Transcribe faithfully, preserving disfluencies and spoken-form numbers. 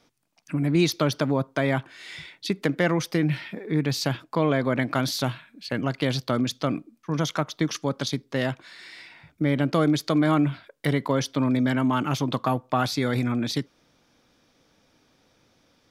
viisitoista vuotta ja sitten perustin yhdessä kollegoiden kanssa sen lakiasiatoimiston runsas kaksikymmentäyksi vuotta sitten ja meidän toimistomme on erikoistunut nimenomaan asuntokauppa-asioihin, on ne sitten